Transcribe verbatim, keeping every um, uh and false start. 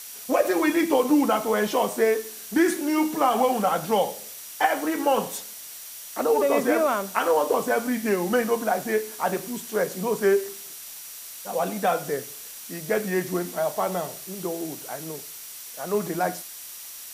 What do we need to do that to ensure, say, this new plan where we draw every month? I don't want to say, I don't want us every day. We may not be like, say, I dey put stress. You know, say, our leaders there, he get the age when my father now, he don't old, I know. I know they like